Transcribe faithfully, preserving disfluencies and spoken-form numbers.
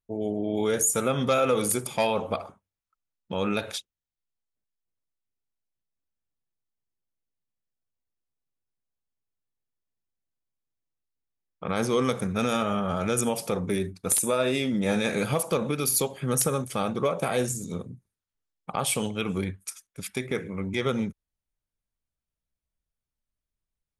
ويا سلام بقى لو الزيت حار بقى، ما اقولكش. انا عايز اقول لك ان انا لازم افطر بيض، بس بقى ايه يعني، هفطر بيض الصبح مثلا، فدلوقتي عايز عشرة من غير بيض. تفتكر جبن؟